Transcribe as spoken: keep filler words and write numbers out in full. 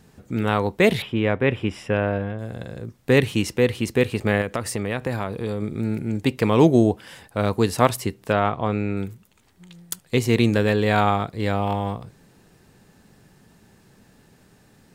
nagu PERHi ja PERHis, PERHis, PERHis, PERHis me tahtsime jah teha pikema lugu, kuidas arstid on esirindadel ja, ja